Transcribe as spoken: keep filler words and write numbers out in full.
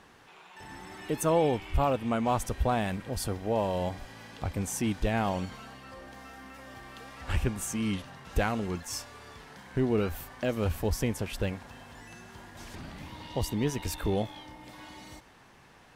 It's all part of my master plan. Also, whoa, I can see down. I can see downwards. Who would have ever foreseen such a thing? Also, the music is cool.